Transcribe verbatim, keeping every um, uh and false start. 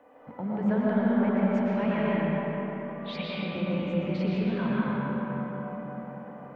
Um besondere Momente zu feiern, schenken wir diesen Geschichten Raum.